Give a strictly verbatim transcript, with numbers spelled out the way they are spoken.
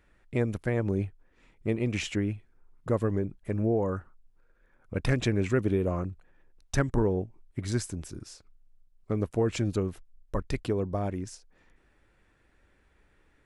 and the family, in industry, government, and war, attention is riveted on temporal existences, on the fortunes of particular bodies.